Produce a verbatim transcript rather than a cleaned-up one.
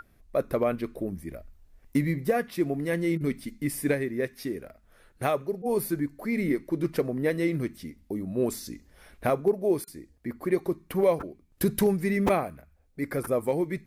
batabanje kumvira. Ibi byaciye mu myanya y'intoki Isiraheli ya kera ntabwo rwose bikwiriye kuduca mu myanya y'intoki uyu munsi. Ntabwo rwose bikwiriye ko tubaho tutumvira Imana bikazavaho